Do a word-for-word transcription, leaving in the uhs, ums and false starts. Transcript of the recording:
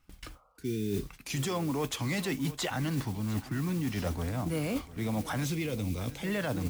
그 규정으로 정해져 있지 않은 부분을 불문율이라고 해요. 네. 우리가 뭐 관습이라든가 판례라든가